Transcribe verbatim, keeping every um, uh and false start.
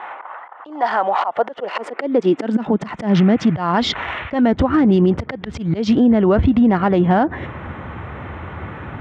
إنها محافظة الحسكة التي ترزح تحت هجمات داعش، كما تعاني من تكدس اللاجئين الوافدين عليها